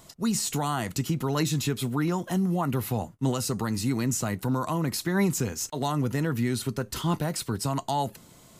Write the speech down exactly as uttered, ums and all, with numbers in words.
We strive to keep relationships real and wonderful. Melissa brings you insight from her own experiences, along with interviews with the top experts on all